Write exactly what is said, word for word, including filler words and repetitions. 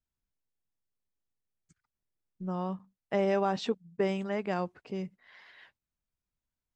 Nó. É, eu acho bem legal, porque